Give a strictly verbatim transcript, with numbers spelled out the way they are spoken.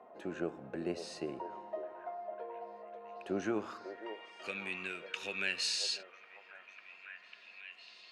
toujours blessé, toujours comme une promesse.